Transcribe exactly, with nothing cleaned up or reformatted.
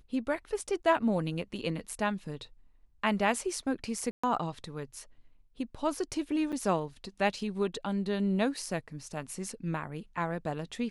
He breakfasted that morning at the inn at Stamford, and as he smoked his cigar afterwards, he positively resolved that he would under no circumstances marry Arabella Trefoil.